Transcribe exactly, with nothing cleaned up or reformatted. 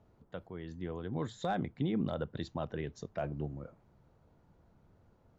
такое сделали. Может, сами к ним надо присмотреться, так думаю.